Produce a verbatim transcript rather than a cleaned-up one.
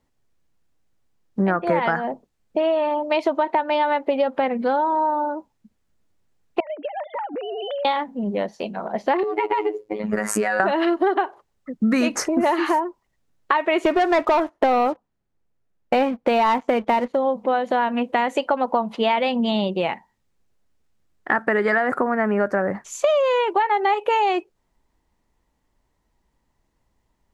No, ¿qué va. Entiendo. Sí, mi supuesta amiga me pidió perdón. Que yo no sabía. Y yo sí, no vas a Desgraciada. Y Bitch. que, ajá. Al principio me costó este aceptar su, pues, su amistad, así como confiar en ella. Ah, pero ya la ves como una amiga otra vez. Sí, bueno, no es que